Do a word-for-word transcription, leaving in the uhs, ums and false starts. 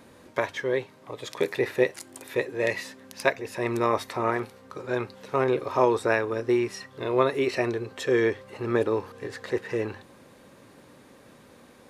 battery. I'll just quickly fit fit this exactly the same last time. Got them tiny little holes there where these, you know, one at each end and two in the middle, just clip in.